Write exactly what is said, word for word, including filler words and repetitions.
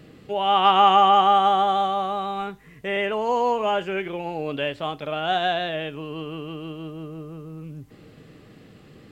Et l'orage grondait sans trêve.